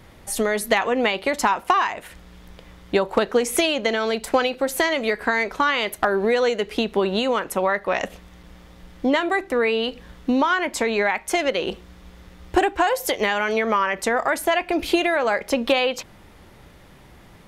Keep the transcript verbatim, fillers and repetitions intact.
customers that would make your top five. You'll quickly see that only twenty percent of your current clients are really the people you want to work with. Number three, monitor your activity. Put a post-it note on your monitor or set a computer alert to gauge